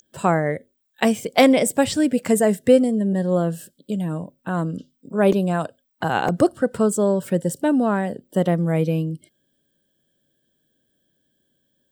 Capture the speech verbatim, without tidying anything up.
part, I th- and especially because I've been in the middle of, you know, um, writing out uh, a book proposal for this memoir that I'm writing.